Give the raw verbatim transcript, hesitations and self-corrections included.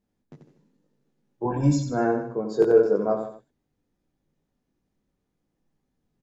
Policeman considers a muff.